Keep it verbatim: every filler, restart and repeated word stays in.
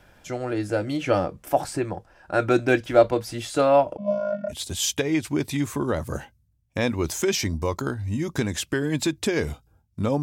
Les amis, j'ai un, forcément un bundle qui va pop si je sors. It's that stays with you forever. And with Fishing Booker, you can experience it too. No